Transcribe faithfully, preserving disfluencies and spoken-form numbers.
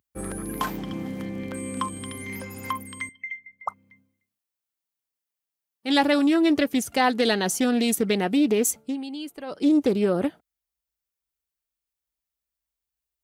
En la reunión entre fiscal de la Nación Liz Benavides y ministro Interior,